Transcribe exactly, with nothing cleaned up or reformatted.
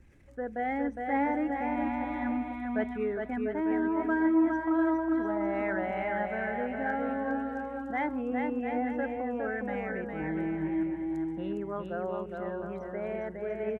The best that he can, but you can tell by his clothes wherever he goes that he is a poor married man. He will go to his bed with his